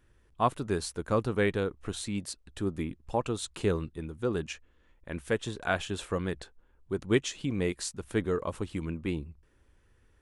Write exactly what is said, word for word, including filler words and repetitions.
After this, the cultivator proceeds to the potter's kiln in the village and fetches ashes from it, with which he makes the figure of a human being.